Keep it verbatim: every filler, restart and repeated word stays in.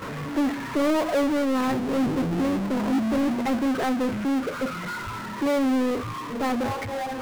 The store overrides is the future and finished edges of the food is clearly fabric.